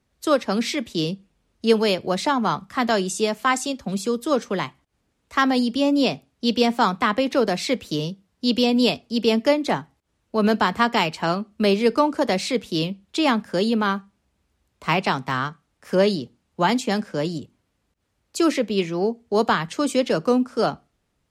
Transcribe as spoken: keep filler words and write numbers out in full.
做成视频，因为我上网看到一些发心同修做出来，他们一边念一边放大悲咒的视频，一边念一边跟着。我们把它改成每日功课的视频，这样可以吗？台长答：可以，完全可以。就是比如我把初学者功课